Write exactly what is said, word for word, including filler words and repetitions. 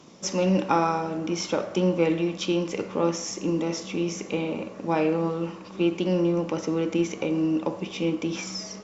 Advancements are disrupting value chains across industries while creating new possibilities and opportunities.